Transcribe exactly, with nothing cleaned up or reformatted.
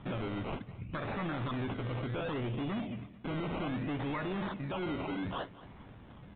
Persones amb discapacitat auditiva que no són usuàries d'audiòfons.